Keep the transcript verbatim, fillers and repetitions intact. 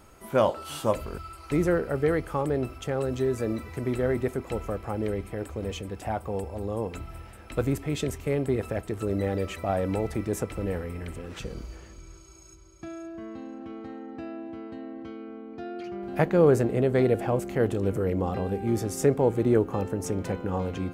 felt suffer. These are, are very common challenges and can be very difficult for a primary care clinician to tackle alone. But these patients can be effectively managed by a multidisciplinary intervention. Echo is an innovative healthcare delivery model that uses simple video conferencing technology